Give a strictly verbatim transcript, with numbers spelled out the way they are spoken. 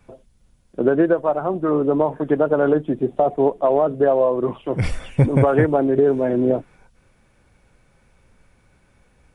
د دې لپاره هم جوړ زما خو کې دا کله چې تاسو आवाज بیا واورو نو باغې باندې ډیر مهمه